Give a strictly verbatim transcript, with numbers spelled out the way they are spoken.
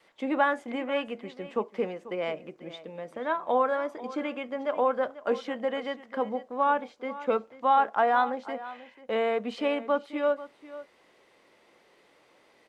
Çünkü ben Silivri'ye gitmiştim. Çok temiz diye gitmiştim mesela. Orada mesela içeri girdiğimde orada aşırı derece kabuk var, işte çöp var, ayağına işte e, bir şey batıyor.